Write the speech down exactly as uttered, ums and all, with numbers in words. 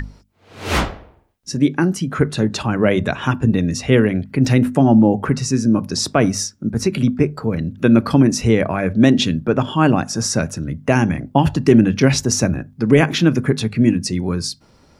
So the anti-crypto tirade that happened in this hearing contained far more criticism of the space, and particularly Bitcoin, than the comments here I have mentioned, but the highlights are certainly damning. After Dimon addressed the Senate, the reaction of the crypto community was